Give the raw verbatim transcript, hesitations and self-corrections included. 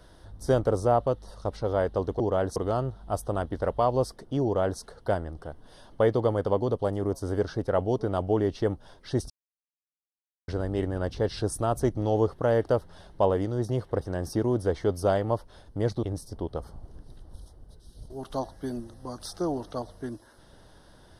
Центр-Запад, Хапшагай, Талтыков, Уральск-Курган, Астана-Петропавловск и Уральск-Каменка. По итогам этого года планируется завершить работы на более чем шести. Также намерены начать шестнадцать новых проектов. Половину из них профинансируют за счет займов между институтов.